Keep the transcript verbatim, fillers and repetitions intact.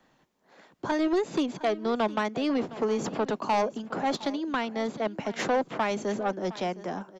Parliament sits at noon on Monday with police protocol in questioning miners and petrol prices on the agenda.